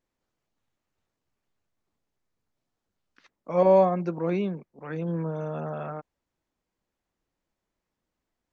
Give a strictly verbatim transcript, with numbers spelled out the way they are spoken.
اه، عند ابراهيم ابراهيم آه،